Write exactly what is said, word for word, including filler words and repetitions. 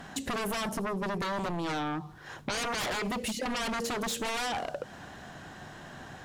Hiç presentable biri değilim ya. Vallahi evde pijamayla çalışmaya